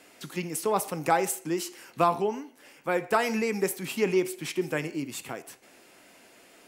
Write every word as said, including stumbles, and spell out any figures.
zu kriegen, ist sowas von geistlich. Warum? Weil dein Leben, das du hier lebst, bestimmt deine Ewigkeit.